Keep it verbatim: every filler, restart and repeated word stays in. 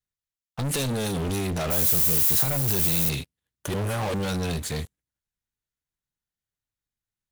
한때는 우리나라에서도 이렇게 사람들이 병상 오면은 이제